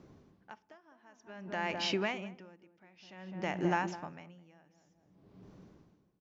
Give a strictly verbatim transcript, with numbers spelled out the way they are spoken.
After her husband died, she went into a depression that lasts for many years.